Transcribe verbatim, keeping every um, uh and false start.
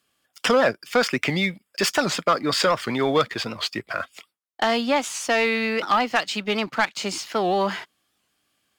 Claire, firstly, can you just tell us about yourself and your work as an osteopath? Uh, yes, so I've actually been in practice for